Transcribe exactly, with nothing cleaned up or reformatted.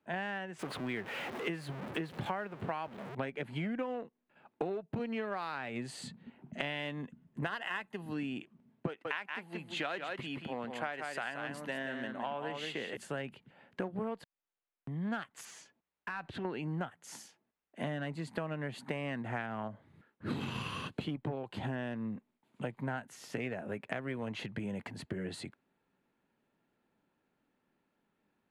ah, this looks weird, is is part of the problem. Like, if you don't open your eyes and not actively, but, but actively, actively judge, judge people, people and try, and try to silence, silence them, them and all this, all this shit, shit, it's like the world's nuts. Absolutely nuts. And I just don't understand how people can, like, not say that. Like, everyone should be in a conspiracy